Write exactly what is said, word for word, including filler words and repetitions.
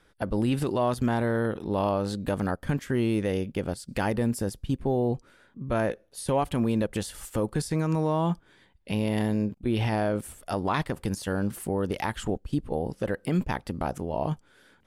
I believe that laws matter. Laws govern our country. They give us guidance as people. But so often we end up just focusing on the law, and we have a lack of concern for the actual people that are impacted by the law.